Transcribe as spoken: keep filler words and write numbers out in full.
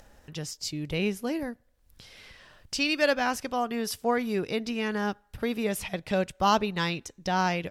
Just two days later. Teeny bit of basketball news for you. Indiana previous head coach Bobby Knight died